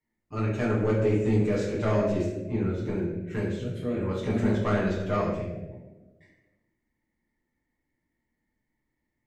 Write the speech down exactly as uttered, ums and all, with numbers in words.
on account of what they think eschatology is, you know, is going to trans, That's right. you know, what's going to transpire in eschatology.